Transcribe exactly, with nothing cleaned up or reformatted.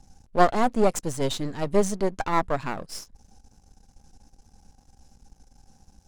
While at the exposition, I visited the Opera House.